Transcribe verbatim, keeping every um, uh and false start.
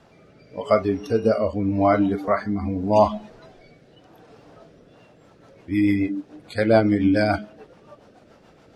وقد ابتدأه المؤلف رحمه الله بكلام الله